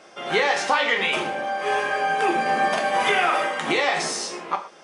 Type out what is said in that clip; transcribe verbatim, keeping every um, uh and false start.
Yes, tiger knee. Yes.